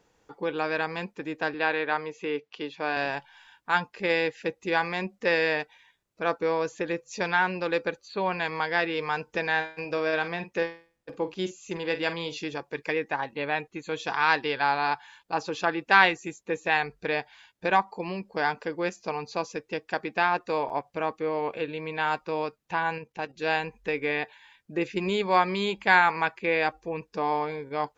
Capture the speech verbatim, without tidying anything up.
quella veramente di tagliare i rami secchi, cioè anche effettivamente proprio selezionando le persone e magari mantenendo veramente pochissimi veri amici, cioè per carità, gli eventi sociali, la, la- la socialità esiste sempre, però comunque anche questo non so se ti è capitato, ho proprio eliminato tanta gente che definivo amica, ma che appunto ho